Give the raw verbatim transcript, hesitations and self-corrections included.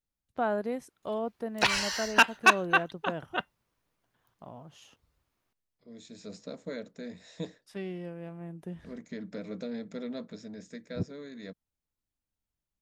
Padres o tener una pareja que odia a tu perro. Osh. Uy, eso está fuerte. Sí, obviamente. Porque el perro también, pero no, pues en este caso iría.